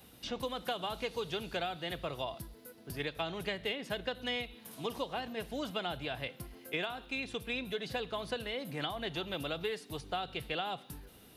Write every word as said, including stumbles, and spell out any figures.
हुकूमत का वाक़े को जुर्म करार देने पर गौर। वज़ीर कानून कहते हैं इस हरकत ने मुल्क को गैर महफूज बना दिया है। इराक की सुप्रीम जुडिशल काउंसिल ने घिनौने जुर्म में मुलव्विस गुस्ताख के खिलाफ